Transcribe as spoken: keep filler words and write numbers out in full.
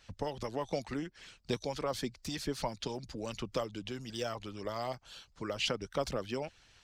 rapporte avoir conclu des contrats fictifs et fantômes pour un total de deux milliards de dollars pour l'achat de quatre avions